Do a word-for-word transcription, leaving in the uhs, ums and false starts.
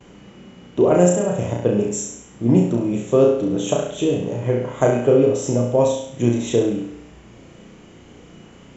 To understand what can happen next, we need to refer to the structure and hierarchy of Singapore's judiciary.